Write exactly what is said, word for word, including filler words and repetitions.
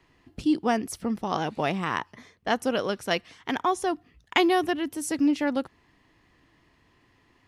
Pete Wentz from Fall Out Boy hat. That's what it looks like. And also, I know that it's a signature look.